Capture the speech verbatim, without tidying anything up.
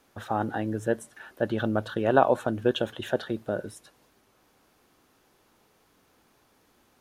Verfahren eingesetzt, da deren materieller Aufwand wirtschaftlich vertretbar ist.